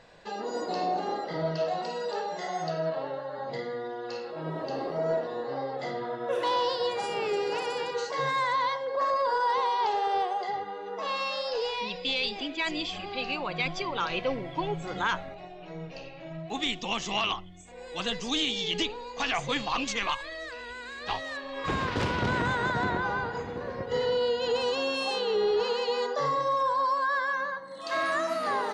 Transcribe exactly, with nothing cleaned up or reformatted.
你爹已经将你许配给我家舅老爷的五公子了。不必多说了，我的主意已定，快点回房去吧。走。